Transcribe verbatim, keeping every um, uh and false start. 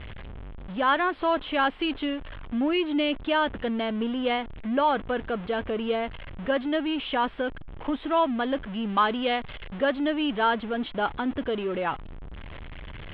ञारां सौ छेआसी च मुइज ने घियात कन्नै मिलियै लाहौर पर कब्जा करियै गजनवी शासक खुसरौ मलिक गी मारियै गजनवी राजवंश दा अंत करी ओड़ेआ।